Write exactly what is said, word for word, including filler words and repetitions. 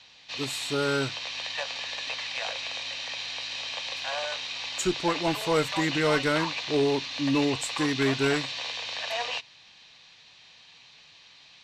was uh, two point one five D B I again, or zero D B D.